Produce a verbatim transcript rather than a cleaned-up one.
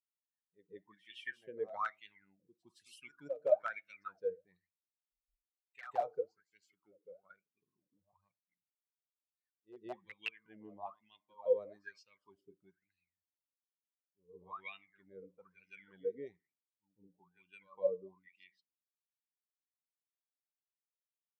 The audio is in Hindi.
एक उनके शिष्य ने कहा कि हम कुछ स्वीकृत का कार्य करना चाहते हैं, क्या कर सकते हैं स्वीकृत का कार्य? एक भगवत प्रेमी महात्मा को पाने जैसा कोई स्वीकृत नहीं है। भगवान के निरंतर भजन में लगे, उनको भोजन पा दो, उनकी